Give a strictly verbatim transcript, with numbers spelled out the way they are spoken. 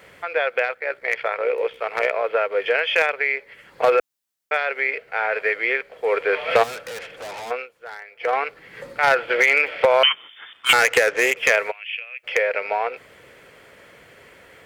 من در برخی از محورهای استانهای آذربایجان شرقی، آذربایجان غربی، اردبیل، کردستان، اصفهان، زنجان، قزوین، فارس، مرکزی، کرمانشاه، کرمان